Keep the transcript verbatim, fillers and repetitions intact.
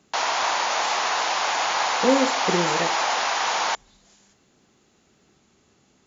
поезд призрак.